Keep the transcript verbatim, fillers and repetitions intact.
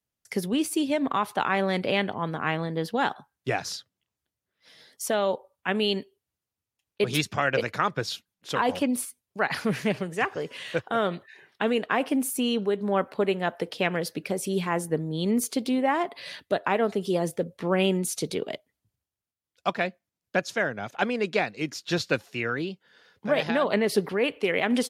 because we see him off the island and on the island as well. Yes. So, I mean, well, he's part of it, the compass circle. I can, right, exactly. um, I mean, I can see Widmore putting up the cameras because he has the means to do that, but I don't think he has the brains to do it. Okay. That's fair enough. I mean, again, it's just a theory. Right. No, and it's a great theory. I'm just